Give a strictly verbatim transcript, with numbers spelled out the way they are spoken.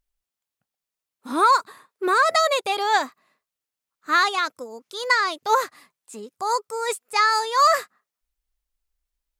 あ、まだ寝てる。早く起きないと遅刻しちゃうよ。